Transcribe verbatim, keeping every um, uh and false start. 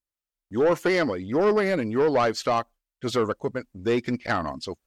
Your family, your land, and your livestock deserve equipment they can count on. So